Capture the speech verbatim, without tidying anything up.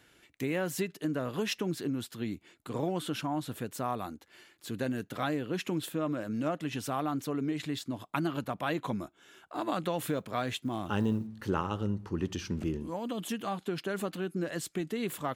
Der sieht in der Rüstungsindustrie große Chance für Saarland. Zu den drei Rüstungsfirmen im nördlichen Saarland sollen möglichst noch andere dabei kommen. Aber dafür bräucht man einen klaren politischen Willen. Ja, das sieht auch der stellvertretende S P D-Fraktion.